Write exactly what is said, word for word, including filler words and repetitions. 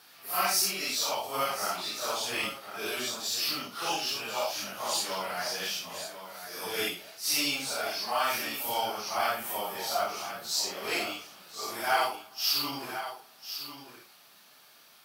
I see these sort of workarounds, it tells me that there isn't this true cultural adoption across the organisation yet. There'll be teams that are driving forward, driving forward the establishment of the C O E, but without truly